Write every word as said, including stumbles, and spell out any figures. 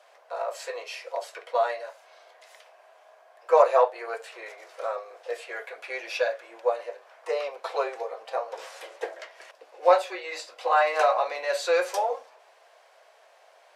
uh, finish off the planer. God help you if you um, if you're a computer shaper, you won't have a damn clue what I'm telling you. Once we use the planer, I mean our surf form,